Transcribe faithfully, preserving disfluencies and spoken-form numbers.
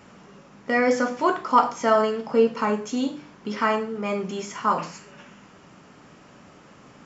there is a food court selling Kueh Pie Tee behind Mandy's house